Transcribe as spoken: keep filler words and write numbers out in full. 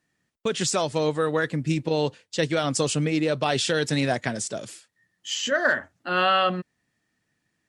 put yourself over? Where can people check you out on social media, buy shirts, any of that kind of stuff? Sure. Um,